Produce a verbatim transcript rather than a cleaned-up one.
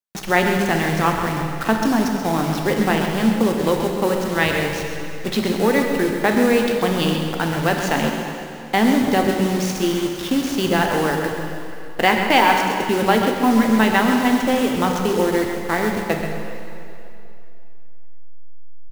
Writing Center is offering customized poems written by a handful of local poets and writers, which you can order through February twenty-eighth on their website, m w c q c dot org. But act fast, if you would like a poem written by Valentine's Day, it must be ordered prior to February.